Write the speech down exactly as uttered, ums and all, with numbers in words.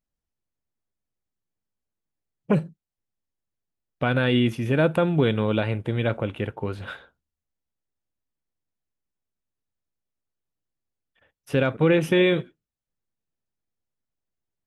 Pana, y si será tan bueno, la gente mira cualquier cosa. ¿Será por ese,